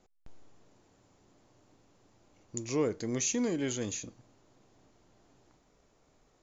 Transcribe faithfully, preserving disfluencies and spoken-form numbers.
джой ты мужчина или женщина